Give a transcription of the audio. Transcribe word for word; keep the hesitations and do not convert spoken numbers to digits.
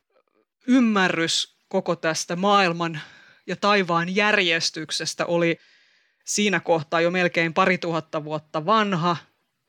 ymmärrys koko tästä maailman ja taivaan järjestyksestä oli siinä kohtaa jo melkein pari tuhatta vuotta vanha.